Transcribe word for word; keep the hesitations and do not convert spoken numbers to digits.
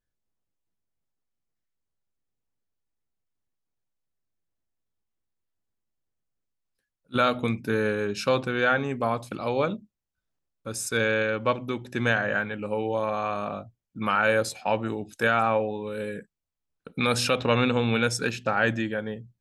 لا، كنت شاطر يعني، بقعد في الأول. بس آه، برضو اجتماعي يعني، اللي هو معايا صحابي وبتاع، وناس شاطرة منهم وناس قشطة عادي يعني.